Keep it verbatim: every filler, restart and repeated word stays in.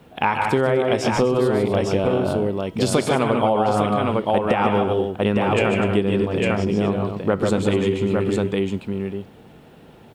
actor, I, I suppose, or like, uh, or like just like kind of an all-around, kind of like all dabble in like trying to get in, like trying to represent the Asian represent the Asian community.